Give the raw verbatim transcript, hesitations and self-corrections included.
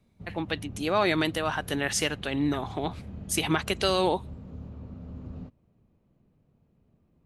La competitiva, obviamente vas a tener cierto enojo. Si es más que todo,